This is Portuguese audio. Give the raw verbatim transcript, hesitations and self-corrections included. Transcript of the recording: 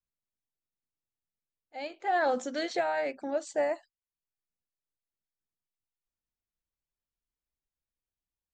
Então, tudo jóia e com você?